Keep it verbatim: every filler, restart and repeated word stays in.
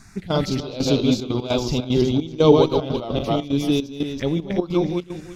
concerts at S O Bs in the last ten years. We know what kind of opportunity this is, and we've been working